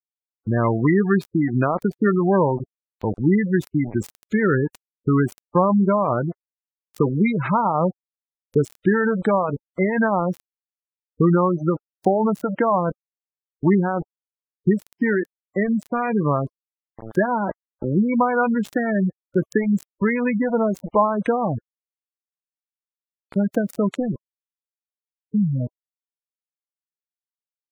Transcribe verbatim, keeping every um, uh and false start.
Now we have received not the spirit of the world, but we have received the Spirit who is from God. So we have the Spirit of God in us, who knows the fullness of God. We have His Spirit inside of us, that we might understand the things freely given us by God. But that's okay. Yeah.